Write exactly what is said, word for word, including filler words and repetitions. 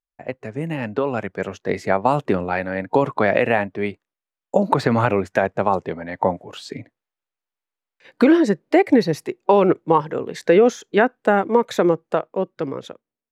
että Venäjän dollariperusteisia valtionlainojen korkoja erääntyi. Onko se mahdollista, että valtio menee konkurssiin? Kyllähän se teknisesti on mahdollista, jos jättää maksamatta ottamansa